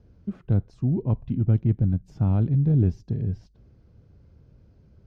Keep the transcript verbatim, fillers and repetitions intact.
Prüft dazu, ob die übergebene Zahl in der Liste ist.